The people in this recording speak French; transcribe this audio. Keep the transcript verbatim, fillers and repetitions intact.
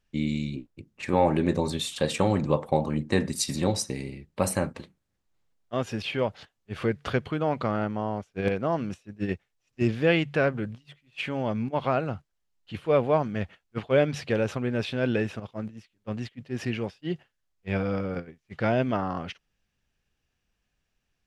Et tu vois, on le met dans une situation où il doit prendre une telle décision, c'est pas simple. Hein, c'est sûr. Il faut être très prudent quand même, hein. C'est, non, mais c'est des, c'est des véritables discussions euh, morales qu'il faut avoir. Mais le problème, c'est qu'à l'Assemblée nationale, là, ils sont en train de dis- d'en discuter ces jours-ci. Et euh, c'est quand même un,